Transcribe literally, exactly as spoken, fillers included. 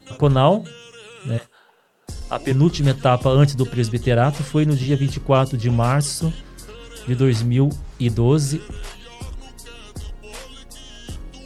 diaconal, né? A penúltima etapa antes do presbiterato foi no dia vinte e quatro de março de dois mil e doze.